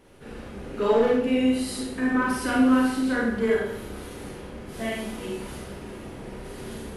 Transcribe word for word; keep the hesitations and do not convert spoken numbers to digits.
Golden goose, and my sunglasses are dim. Thank you.